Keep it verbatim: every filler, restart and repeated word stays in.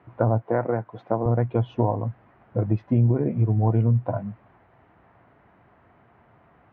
Buttava a terra e accostava l'orecchio al suolo, per distinguere i rumori lontani.